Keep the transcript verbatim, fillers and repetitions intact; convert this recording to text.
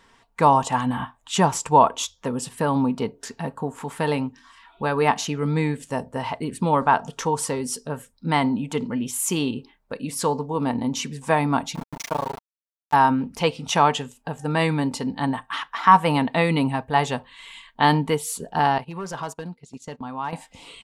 God, Anna, just watched, there was a film we did uh, called Fulfilling, where we actually removed the, the, it was more about the torsos of men you didn't really see, but you saw the woman, and she was very much in control, um, taking charge of, of the moment and, and having and owning her pleasure. And this, uh, he was a husband, because he said my wife,